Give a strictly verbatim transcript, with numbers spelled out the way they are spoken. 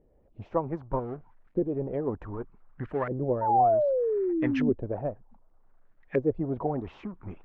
He strung his bow, fitted an arrow to it before I knew where I was, and drew it to the head, as if he was going to shoot me.